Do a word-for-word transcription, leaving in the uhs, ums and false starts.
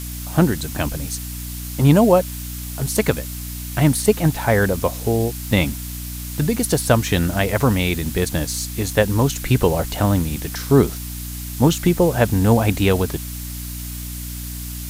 Hundreds of companies. And you know what? I'm sick of it. I am sick and tired of the whole thing. The biggest assumption I ever made in business is that most people are telling me the truth. Most people have no idea what the